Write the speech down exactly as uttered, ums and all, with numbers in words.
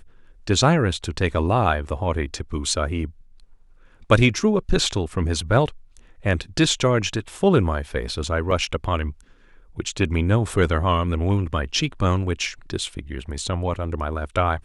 desirous to take alive the haughty Tippoo Sahib. But he drew a pistol from his belt and discharged it full in my face as I rushed upon him, which did me no further harm than wound my cheekbone, which disfigures me somewhat under my left eye.